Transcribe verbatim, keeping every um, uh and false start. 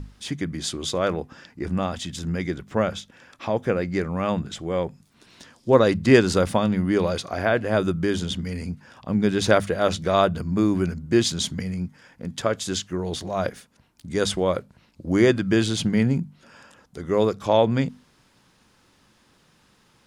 she could be suicidal. If not, she'd just make it depressed. How could I get around this? Well, what I did is I finally realized I had to have the business meeting. I'm going to just have to ask God to move in a business meeting and touch this girl's life. Guess what? We had the business meeting. The girl that called me,